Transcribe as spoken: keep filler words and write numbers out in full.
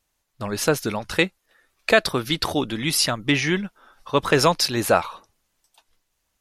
Dans le sas de l'entrée, quatre vitraux de Lucien Béjul représentent les arts.